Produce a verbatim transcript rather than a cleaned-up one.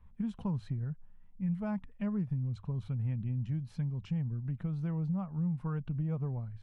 It is close here. In fact, everything was close and handy in Jude's single chamber because there was not room for it to be otherwise.